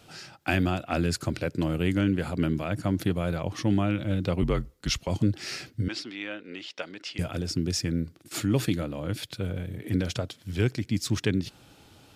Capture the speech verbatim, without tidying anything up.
einmal alles komplett neu regeln. Wir haben im Wahlkampf, wir beide auch schon mal äh, darüber gesprochen. Müssen wir nicht, damit hier alles ein bisschen fluffiger läuft, äh, in der Stadt wirklich die Zuständigkeit